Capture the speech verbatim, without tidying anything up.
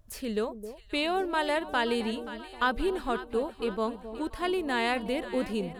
ছিল পেয়োরমালার পালেরি, আভিনহট্ট এবং কুথালি নায়ারদের অধীন।